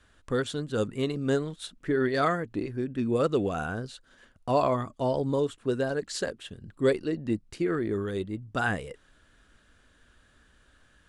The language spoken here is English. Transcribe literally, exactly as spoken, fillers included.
Persons of any mental superiority who do otherwise are, almost without exception, greatly deteriorated by it.